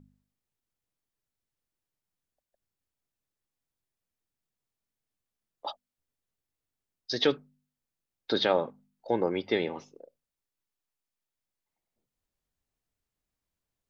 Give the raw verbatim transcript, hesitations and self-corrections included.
あ、それちょっとじゃあ、今度見てみますね。